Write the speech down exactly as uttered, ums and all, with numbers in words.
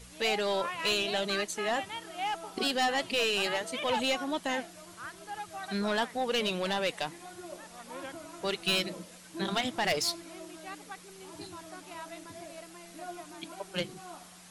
pero en la universidad privada que da psicología como tal, no la cubre ninguna beca, porque nada más es para eso.